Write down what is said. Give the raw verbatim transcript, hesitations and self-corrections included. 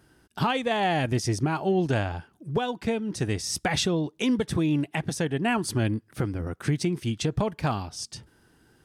Hi there, this is Matt Alder. Welcome to this special in-between episode announcement from the Recruiting Future podcast.